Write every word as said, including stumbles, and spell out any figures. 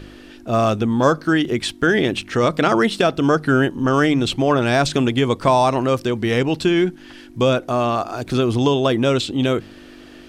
Uh, the Mercury Experience truck. And I reached out to Mercury Marine this morning and asked them to give a call. I don't know if they'll be able to, but because uh, it was a little late notice, you know,